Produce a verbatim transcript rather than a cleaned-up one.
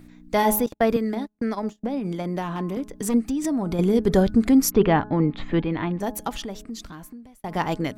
Da es sich bei den Märkten um Schwellenländer handelt, sind diese Modelle bedeutend günstiger und für den Einsatz auf schlechten Straßen besser geeignet.